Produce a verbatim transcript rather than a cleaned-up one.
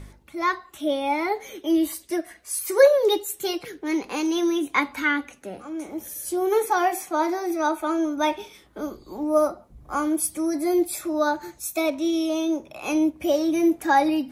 Plucktail used to swing its tail when enemies attacked it. Um, Sionosaurus fossils were found by uh, um, students who were studying in paleontology.